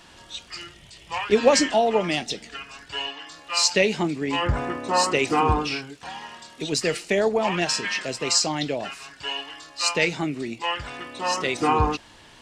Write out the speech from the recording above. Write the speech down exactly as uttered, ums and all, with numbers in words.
It wasn't all romantic. Stay hungry, stay foolish. It was their farewell message as they signed off. Stay hungry, stay foolish.